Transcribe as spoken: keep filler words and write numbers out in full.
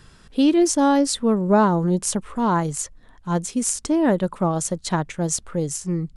Peter's eyes were round with surprise as he stared across at Chatra's prison.